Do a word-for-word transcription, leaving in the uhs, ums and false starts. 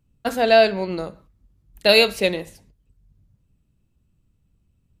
Más hablado del mundo. Te doy opciones.